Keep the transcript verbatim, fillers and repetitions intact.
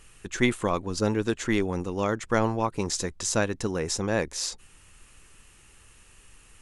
The tree frog was under the tree when the large brown walking stick decided to lay some eggs.